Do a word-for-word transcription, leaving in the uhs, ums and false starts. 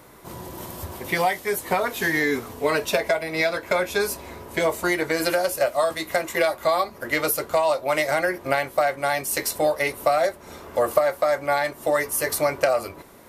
If you like this coach or you want to check out any other coaches, feel free to visit us at R V country dot com or give us a call at one eight hundred, nine five nine, six four eight five or five five nine, four eight six, one thousand.